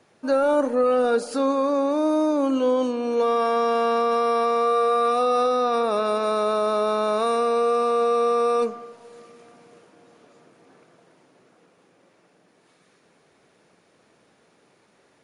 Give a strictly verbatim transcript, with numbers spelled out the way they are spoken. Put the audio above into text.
Rasulullah